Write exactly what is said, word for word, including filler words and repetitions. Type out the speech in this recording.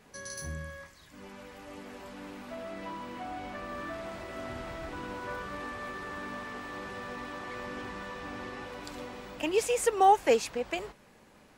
Can you see some more fish, Pippin?